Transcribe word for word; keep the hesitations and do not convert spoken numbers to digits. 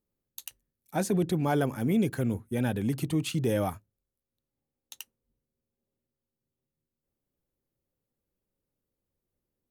Asibitin Malam Aminu Kano yana da likitoci da yawa.